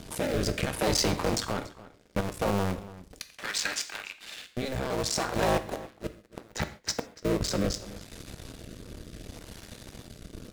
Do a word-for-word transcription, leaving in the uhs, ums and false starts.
I think there was a cafe sequence quite in the film process. You know, I was sat there, texting some of